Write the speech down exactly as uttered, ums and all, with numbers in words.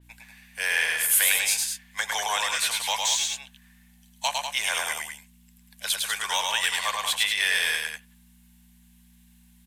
øh, fans, men går du alene som voksen op i Halloween? Altså pynter du op derhjemme, har du måske øh,